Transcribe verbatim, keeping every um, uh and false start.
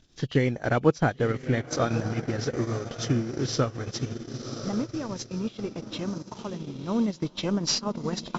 to Jane Rabotade reflects on Namibia's road to sovereignty. Namibia was initially a German colony known as the German Southwest